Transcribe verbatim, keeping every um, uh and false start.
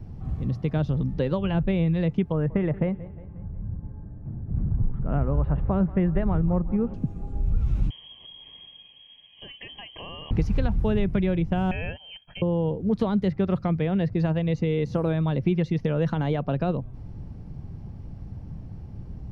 En este caso de doble A P en el equipo de C L G. Buscará luego esas falces de Malmortius, que sí que las puede priorizar mucho antes que otros campeones que se hacen ese sorbo de maleficios y se lo dejan ahí aparcado.